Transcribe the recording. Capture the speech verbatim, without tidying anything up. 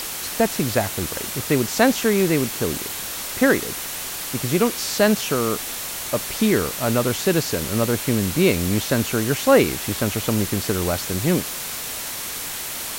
That's exactly right. If they would censor you, they would kill you, period. Because you don't censor a peer, another citizen, another human being. You censor your slaves. You censor someone you consider less than human.